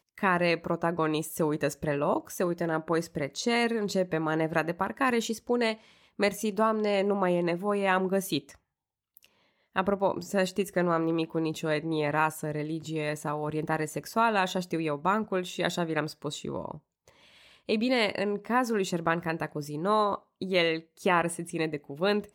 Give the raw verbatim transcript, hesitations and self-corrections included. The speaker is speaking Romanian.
care protagonist se uită spre loc, se uită înapoi spre cer, începe manevra de parcare și spune: mersi, Doamne, nu mai e nevoie, am găsit. Apropo, să știți că nu am nimic cu nicio etnie, rasă, religie sau orientare sexuală, așa știu eu bancul și așa vi l-am spus și eu. Ei bine, în cazul lui Șerban Cantacuzino, el chiar se ține de cuvânt